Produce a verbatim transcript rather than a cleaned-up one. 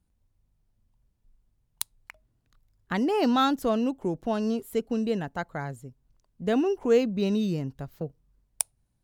Anee mantɔɔ no kuropɔn nye Sekunde na Takoradi. Dɛm nkurow ebien yi yɛ ntafo.